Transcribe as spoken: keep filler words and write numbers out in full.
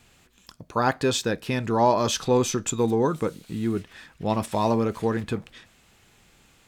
a practice that can draw us closer to the Lord, but you would want to follow it according to